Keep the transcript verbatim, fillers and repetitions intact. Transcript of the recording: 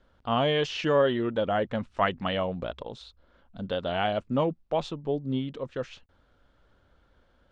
I assure you that I can fight my own battles, and that I have no possible need of yours.